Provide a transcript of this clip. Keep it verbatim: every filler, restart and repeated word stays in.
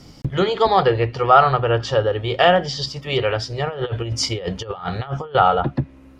L'unico modo che trovarono per accedervi era di sostituire la signora della polizia, Giovanna, con Lala.